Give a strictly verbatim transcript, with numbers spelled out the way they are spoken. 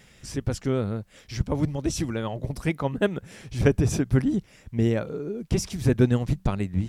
C'est parce que, euh, je ne vais pas vous demander si vous l'avez rencontré quand même, je vais être assez poli, mais euh, qu'est-ce qui vous a donné envie de parler de lui ?